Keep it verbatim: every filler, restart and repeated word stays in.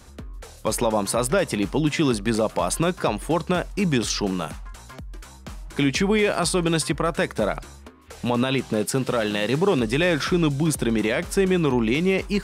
По словам создателей, получилось безопасно, комфортно и бесшумно. Ключевые особенности протектора. Монолитное центральное ребро наделяет шины быстрыми реакциями на руление и